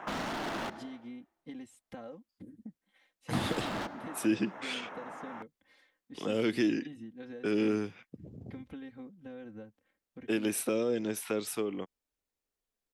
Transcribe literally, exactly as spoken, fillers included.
llegue el Estado, ¿cierto? Después Sí. de estar solo. Ush, es Ah, que ok. es difícil, o sea, es que es Eh, complejo, la verdad, el porque estado de no estar solo.